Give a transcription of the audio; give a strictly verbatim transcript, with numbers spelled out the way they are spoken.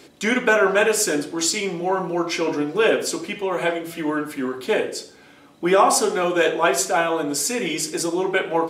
Due to better medicines, we're seeing more and more children live, so people are having fewer and fewer kids. We also know that lifestyle in the cities is a little bit more